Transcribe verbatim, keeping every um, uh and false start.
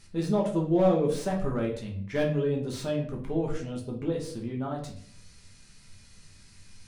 Is not the woe of separating generally in the same proportion as the bliss of uniting?